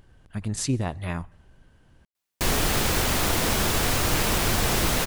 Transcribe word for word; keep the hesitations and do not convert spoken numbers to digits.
I can see that now.